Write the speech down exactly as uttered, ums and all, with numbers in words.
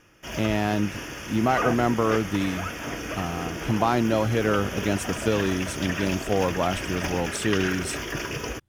And you might remember the uh, combined no-hitter against the Phillies in Game four of last year's World Series.